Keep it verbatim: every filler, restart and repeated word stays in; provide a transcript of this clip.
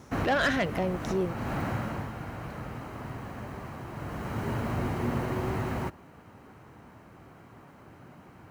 เรื่องอาหารการกิน